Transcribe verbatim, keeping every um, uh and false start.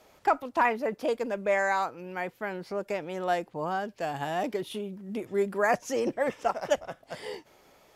A couple times I've taken the bear out and my friends look at me like, what the heck? Is she regressing or something?